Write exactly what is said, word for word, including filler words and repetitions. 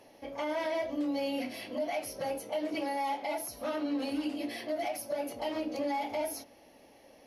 At me, never expect anything less from me. Never expect anything less.